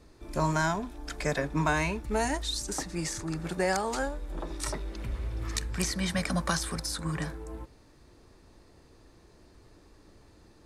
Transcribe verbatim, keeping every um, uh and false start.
Ele não, porque era mãe, mas se se visse livre dela... Por isso mesmo é que é uma password segura.